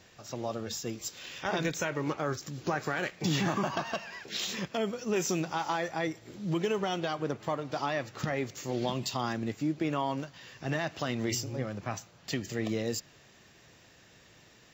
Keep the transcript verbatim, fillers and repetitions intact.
That's a lot of receipts. Um, and good Cyber or Black Friday. um, listen, I, I, we're going to round out with a product that I have craved for a long time. And if you've been on an airplane recently or in the past two, three years,